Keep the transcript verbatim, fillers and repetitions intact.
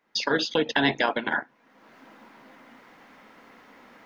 First Lieutenant Governor.